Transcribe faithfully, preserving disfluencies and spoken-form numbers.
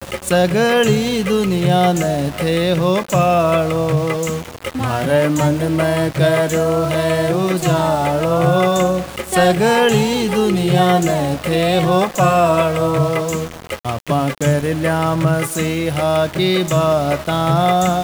सगली दुनिया ने थे हो पालो, मारे मन में करो है उजालो, सगली दुनिया ने थे हो पालो। आपा कर लिया मसीहा की बाता,